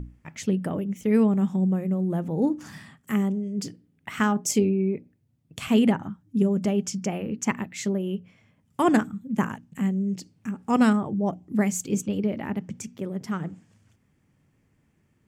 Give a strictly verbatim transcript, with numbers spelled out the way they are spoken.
actually going through on a hormonal level, and how to cater your day-to-day to actually honor that and uh, honor what rest is needed at a particular time.